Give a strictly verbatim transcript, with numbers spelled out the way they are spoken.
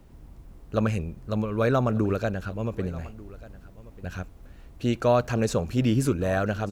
เรามาเห็นเราไว้เรามาดูแล้วกันนะครับว่ามันเป็นยังไงนะครับพี่ก็ทำในส่วนพี่ดีที่สุดแล้วนะครับ